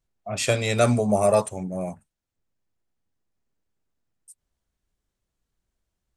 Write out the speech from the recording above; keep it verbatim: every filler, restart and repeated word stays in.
عشان ينموا مهاراتهم اه.